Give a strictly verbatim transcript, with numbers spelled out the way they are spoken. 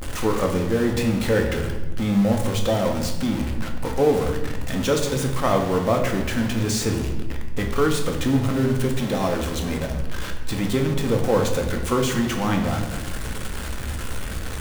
were of a very tame character, being more for style than speed, were over, and just as the crowd were about to return to the city, a purse of two hundred fifty dollars was made up, to be given to the horse that could first reach Wyandotte.